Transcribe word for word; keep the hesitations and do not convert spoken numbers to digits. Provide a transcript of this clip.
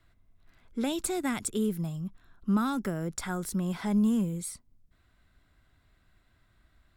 Later that evening, Margot tells me her news.